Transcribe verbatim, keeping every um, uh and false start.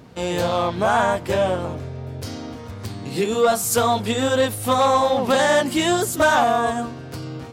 You're my girl. You are so beautiful when you smile.